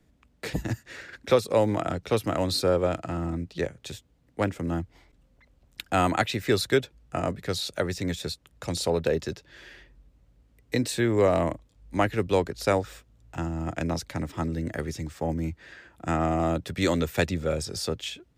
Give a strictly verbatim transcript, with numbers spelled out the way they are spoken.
close on my, uh, closed my own server, and yeah, just went from there. Um, actually feels good uh, because everything is just consolidated into uh, Microblog itself, uh, and that's kind of handling everything for me. Uh, to be on the Fediverse as such